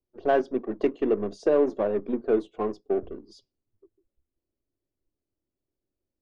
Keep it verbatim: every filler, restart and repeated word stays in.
plasmic reticulum of cells via glucose transporters.